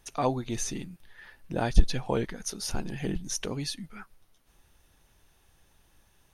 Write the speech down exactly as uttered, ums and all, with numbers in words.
ins Auge gesehen, leitete Holger zu seinen Heldenstorys über.